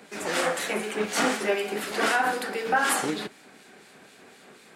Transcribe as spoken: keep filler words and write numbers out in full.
Ça doit être très éclectique. Vous avez été photographe au tout départ. Oui.